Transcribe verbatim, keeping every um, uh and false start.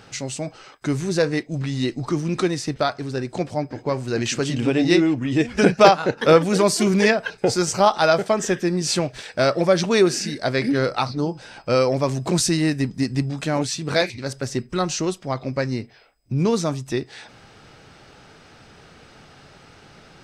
chanson que vous avez oubliée ou que vous ne connaissez pas et vous allez comprendre pourquoi vous avez choisi de l'oublier ou de ne pas euh, vous en souvenir. Ce sera à la fin de cette émission. Euh, on va jouer aussi avec euh, Arnaud. Euh, on va vous conseiller des, des, des bouquins aussi. Bref, il va se passer plein de choses pour accompagner nos invités.